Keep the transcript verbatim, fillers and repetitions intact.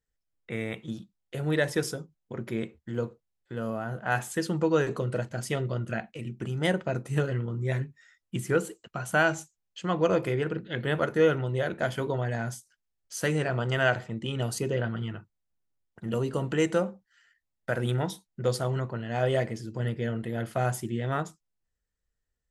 Eh, y es muy gracioso porque lo, lo ha- haces un poco de contrastación contra el primer partido del Mundial. Y si vos pasás, yo me acuerdo que vi el, pr- el primer partido del Mundial, cayó como a las seis de la mañana de Argentina o siete de la mañana. Lo vi completo, perdimos dos a uno con Arabia, que se supone que era un rival fácil y demás.